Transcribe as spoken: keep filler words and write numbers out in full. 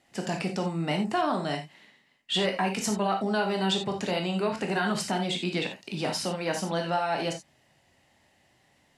To takéto mentálne, že aj keď som bola unavená, že po tréningoch, tak ráno vstaneš, ideš, ja som, ja som ledva, ja